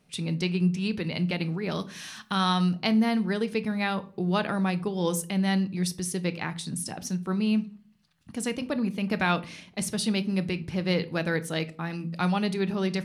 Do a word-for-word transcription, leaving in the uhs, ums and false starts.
and digging deep and, and getting real. Um, and then really figuring out what are my goals and then your specific action steps. And for me, because I think when we think about, especially making a big pivot, whether it's like, I'm, I want to do a totally different